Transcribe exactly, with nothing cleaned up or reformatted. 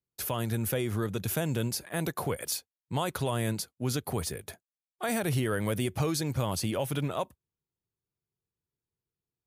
find in favor of the defendant and acquit. My client was acquitted. I had a hearing where the opposing party offered an up